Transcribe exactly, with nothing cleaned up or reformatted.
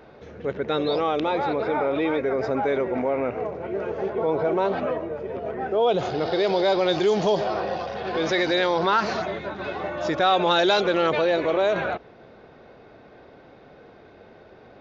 respetando, ¿no?, al máximo, siempre al límite, con Santero, con Werner, con Germán. Pero bueno, nos queríamos quedar con el triunfo. Pensé que teníamos más. Si estábamos adelante no nos podían correr.